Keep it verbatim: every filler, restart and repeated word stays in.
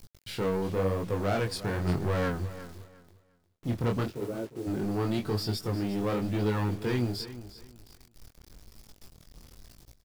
show, the, the rat experiment, where you put a bunch of rats in, in one ecosystem and you let them do their own things.